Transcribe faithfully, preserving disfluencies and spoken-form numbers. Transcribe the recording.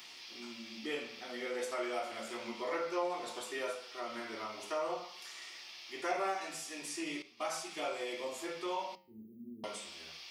Bien, a nivel de estabilidad, afinación muy correcto, las pastillas realmente me han gustado. Guitarra en, en sí, básica de concepto, buen sonido.